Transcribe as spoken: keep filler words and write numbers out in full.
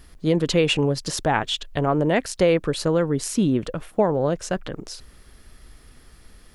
The invitation was dispatched, and on the next day Priscilla received a formal acceptance.